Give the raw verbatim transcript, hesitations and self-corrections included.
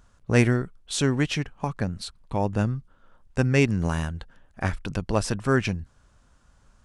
Later, Sir Richard Hawkins called them the Maidenland, after the Blessed Virgin.